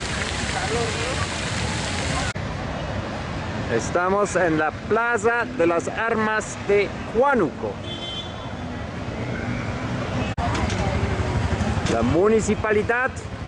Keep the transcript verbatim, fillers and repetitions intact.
Estamos en la Plaza de las Armas de Huánuco. La municipalidad